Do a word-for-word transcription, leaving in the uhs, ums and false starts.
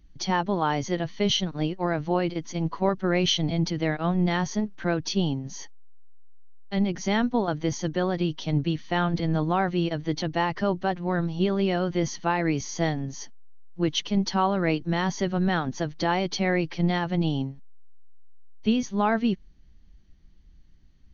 metabolize it efficiently or avoid its incorporation into their own nascent proteins. An example of this ability can be found in the larvae of the tobacco butworm Heliothis virescens, which can tolerate massive amounts of dietary cannabinine. These larvae